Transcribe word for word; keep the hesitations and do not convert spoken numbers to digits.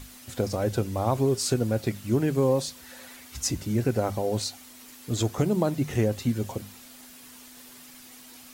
auf der Seite Marvel Cinematic Universe. Ich zitiere daraus: So könne man die kreative Kon